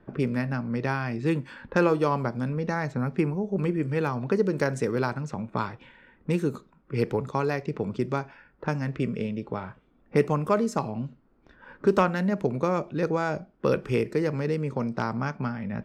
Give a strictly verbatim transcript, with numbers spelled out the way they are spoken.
พิมพ์แนะนำไม่ได้ซึ่งถ้าเรายอมแบบนั้นไม่ได้สำนักพิมพ์เขาคงไม่พิมพ์ให้เรามันก็จะเป็นการเสียเวลาทั้งสองฝ่ายนี่คือเหตุผลข้อแรกที่ผมคิดว่าถ้างั้นพิมพ์เองดีกว่าเหตุผลข้อที่สองคือตอนนั้นเนี่ยผมก็เรียกว่าเปิดเพจก็ยังไม่ได้มีคนตามมากมายนะ